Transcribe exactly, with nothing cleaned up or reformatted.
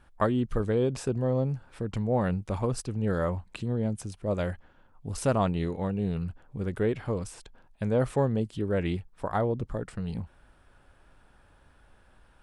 "Are ye purveyed?" said Merlin, "for tomorn the host of Nero, King Rience's brother, will set on you or noon with a great host, and therefore make ye ready, for I will depart from you."